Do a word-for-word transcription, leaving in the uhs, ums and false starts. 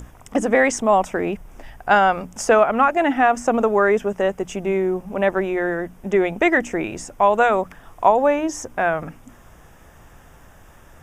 It's a very small tree. Um, so I'm not going to have some of the worries with it that you do whenever you're doing bigger trees, although always um,